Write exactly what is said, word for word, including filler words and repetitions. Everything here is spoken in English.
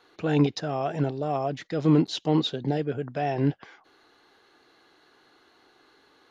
playing guitar in a large, government-sponsored neighborhood band.